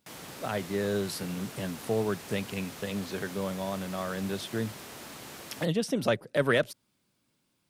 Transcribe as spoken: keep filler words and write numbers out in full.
ideas and, and forward-thinking things that are going on in our industry. And it just seems like every episode